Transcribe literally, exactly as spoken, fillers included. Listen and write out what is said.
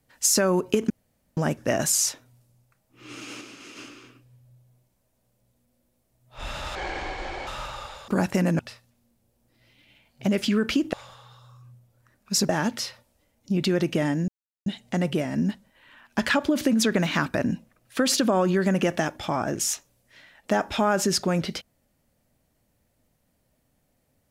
So it like this. Breath in and out. And if you repeat that, so that, you do it again and again, a couple of things are going to happen. First of all, you're going to get that pause. That pause is going to take